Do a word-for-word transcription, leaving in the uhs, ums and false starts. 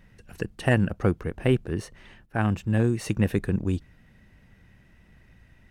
of the ten appropriate papers found no significant weak